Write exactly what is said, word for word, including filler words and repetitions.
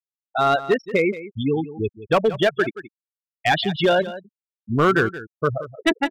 Uh, this case deals with double jeopardy. Ashley Judd murdered her husband.